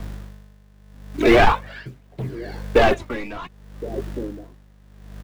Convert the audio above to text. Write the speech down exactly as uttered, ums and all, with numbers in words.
Yeah. That's pretty nice. That's pretty nice.